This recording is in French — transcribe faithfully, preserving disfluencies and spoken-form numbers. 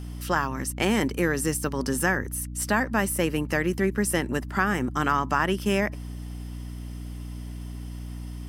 flowers, and irresistible desserts. Start by saving thirty-three percent with Prime on all body care